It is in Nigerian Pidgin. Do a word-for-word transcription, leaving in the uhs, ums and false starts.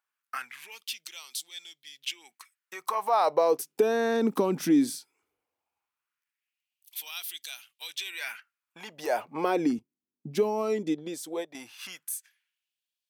and rocky grounds wey no be joke. E cover about ten countries. For Africa, Algeria, Libya, Mali join the list wey dey hit